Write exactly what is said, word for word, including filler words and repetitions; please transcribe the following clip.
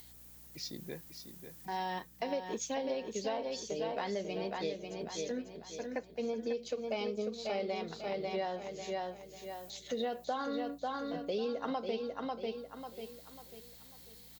şeydi. Ee, evet, İtalya evet, güzel bir şey. şey. Ben de Venedik'e gitmiştim. Fakat Venedik'i çok beğendiğimi söyleyemem. Biraz biraz biraz sıradan değil ama değil ama değil ama değil ama